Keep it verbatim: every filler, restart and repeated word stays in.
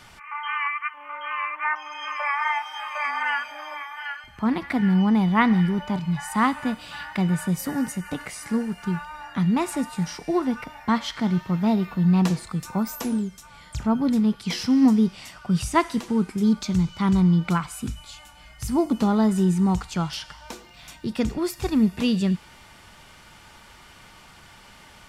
Ponekad me one rane jutarnje sate, kada se sunce tek sluti, a mesec još uvek baškari po velikoj nebeskoj postelji, probude neki šumovi koji svaki put liče na tanani glasić. Zvuk dolazi iz mog ćoška. I kad ustanem i priđem